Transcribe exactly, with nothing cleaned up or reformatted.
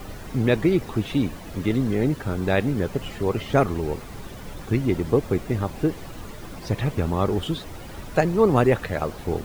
मैं गई खुशी ये मान खानदारनी मे कर शोर शर लोग तो ये बह पत्मे हफ्त सठा बेमार ओसुस तम मेन वारिया ख्याल थो